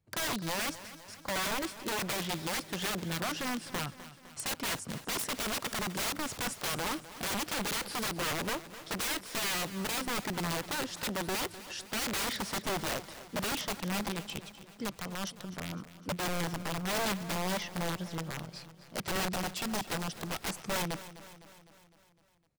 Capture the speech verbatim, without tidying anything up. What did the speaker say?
есть склонность или даже есть уже обнаруженный смак. Соответственно, после того, как этот диагноз поставлен, родитель берется за голову, кидается в разные кабинеты, чтобы знать, что дальше с этим делать. Дальше это надо лечить, для того, чтобы данное заболевание в дальнейшем не развивалось. Это надо лечить для того, чтобы остановить